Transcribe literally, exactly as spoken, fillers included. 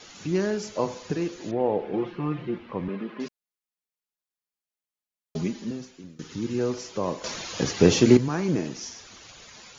Fears of trade war also hit commodities weakness in material stocks, especially miners.